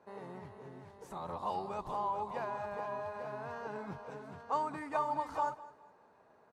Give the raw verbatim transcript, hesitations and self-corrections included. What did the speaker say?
سرها به پایم اولیام خط